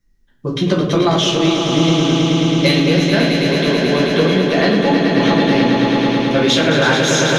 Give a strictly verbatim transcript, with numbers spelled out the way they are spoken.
كنت انت بتطلع الشريط من الجهاز ده وت- وتروح انت قلبه وحاطه هنا، فبيشغل العكس.